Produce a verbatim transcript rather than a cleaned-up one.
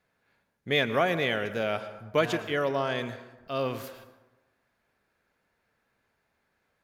Man, Ryanair, the budget airline of